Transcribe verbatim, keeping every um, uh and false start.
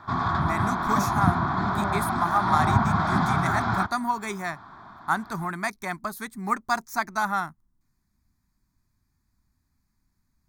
ਮੈਨੂੰ ਖੁਸ਼ ਹਾਂ ਕਿ ਇਸ ਮਹਾਂਮਾਰੀ ਦੀ ਦੂਜੀ ਲਹਿਰ ਖਤਮ ਹੋ ਗਈ ਹੈ। ਅੰਤ ਹੁਣ ਮੈਂ ਕੈਂਪਸ ਵਿੱਚ ਮੁੜ ਪਰਤ ਸਕਦਾ ਹਾਂ।